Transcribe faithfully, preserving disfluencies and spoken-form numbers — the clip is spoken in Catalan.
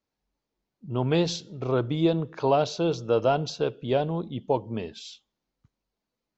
Només rebien classes de dansa, piano i poc més.